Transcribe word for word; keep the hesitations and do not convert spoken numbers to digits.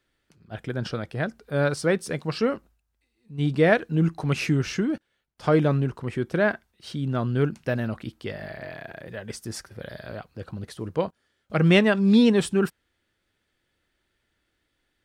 Merkelig, den skjønner jeg ikke helt. Uh, Sveits en komma sju, Niger null komma tjuesju, Thailand null komma tjuetre, Kina null, den er nok ikke realistisk, for ja, det kan man ikke stole på. Armenia minus null